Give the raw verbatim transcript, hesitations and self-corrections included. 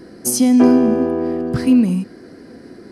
Ciano primé.